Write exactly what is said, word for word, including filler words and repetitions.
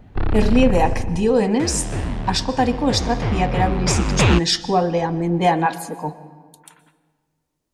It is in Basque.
Erliebeak dioenez, askotariko estrategiak erabili zituzten eskualdea mendean hartzeko.